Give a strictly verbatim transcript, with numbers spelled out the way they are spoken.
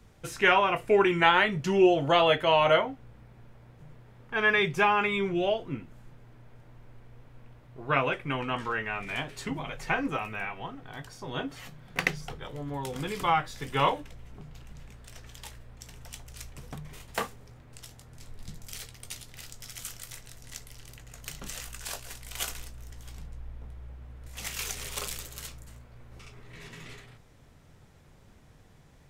Skell out of forty-nine, dual relic auto. And then a Donnie Walton. Relic, no numbering on that. Two out of tens on that one. Excellent. Still got one more little mini box to go.